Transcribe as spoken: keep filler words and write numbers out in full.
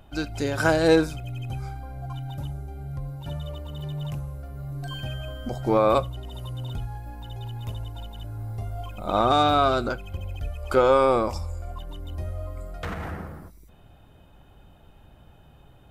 de tes rêves. Pourquoi? Ah, d'accord.